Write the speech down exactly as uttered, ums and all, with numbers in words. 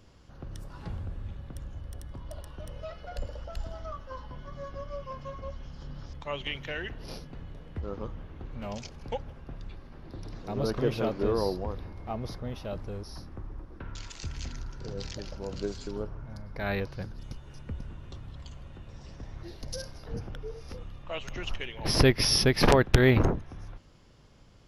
Car's getting carried? Uh-huh. No. Oh. I'm gonna screenshot this. Zero or one. I'm gonna screenshot this. Yeah, more visual. Cállate. Cars, what you're skating on? Six, six, four, three.